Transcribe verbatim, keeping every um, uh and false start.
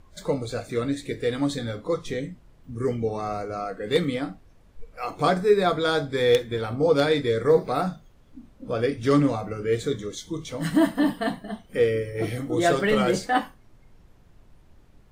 Las conversaciones que tenemos en el coche rumbo a la academia, aparte de hablar de, de la moda y de ropa, ¿vale? Yo no hablo de eso, yo escucho. Eh, vosotras,